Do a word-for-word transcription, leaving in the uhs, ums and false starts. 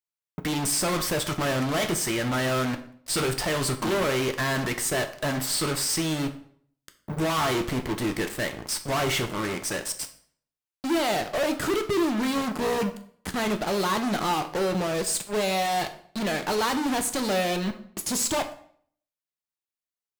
being so obsessed with my own legacy and my own sort of tales of glory, and accept and sort of see why people do good things, why chivalry exists. Yeah, or it could have been a real good kind of Aladdin arc almost, where, you know, Aladdin has to learn to stop